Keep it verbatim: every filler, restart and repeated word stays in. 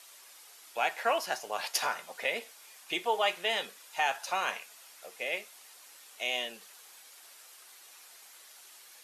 Black Curls has a lot of time, okay? People like them have time, okay? And